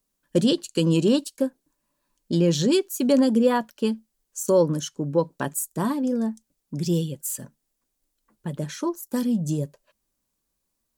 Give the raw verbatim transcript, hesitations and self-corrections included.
Редька не редька, лежит себе на грядке, солнышку бок подставила, греется. Подошел старый дед.